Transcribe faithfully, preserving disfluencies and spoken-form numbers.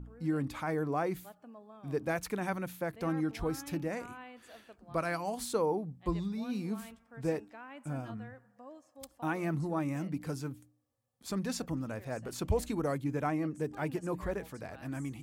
your entire life, that that's going to have an effect on your choice today. But I also believe that um, I am who I am because of some discipline that I've had. But Sapolsky would argue that I am that I get no credit for that. And I mean,